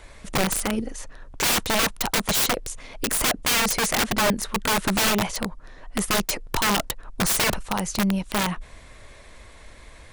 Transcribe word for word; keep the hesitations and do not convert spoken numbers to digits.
Their sailors drafted off to other ships, except those whose evidence would go for very little, as they took part or sympathised in the affair.